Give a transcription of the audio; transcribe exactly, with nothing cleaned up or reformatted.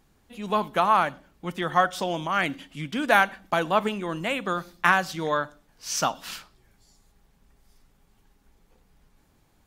you love God with your heart, soul, and mind. You do that by loving your neighbor as yourself.